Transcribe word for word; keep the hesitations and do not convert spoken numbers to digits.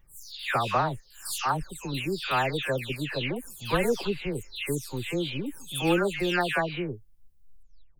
शाबाश, आज तुम भी कार्य कर्दगी करने बड़े खुश है, तो पूछेगी बोनस देना चाहिए।